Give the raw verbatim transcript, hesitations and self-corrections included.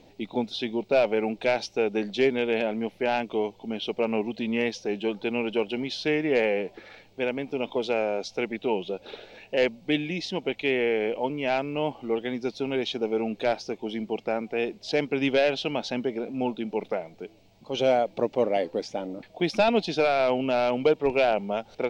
e con sicurezza avere un cast del genere al mio fianco come soprano Ruth Iniesta e il tenore Giorgio Misseri è veramente una cosa strepitosa. È bellissimo perché ogni anno l'organizzazione riesce ad avere un cast così importante, sempre diverso ma sempre molto importante. Cosa proporrai quest'anno? Quest'anno ci sarà una, un bel programma tra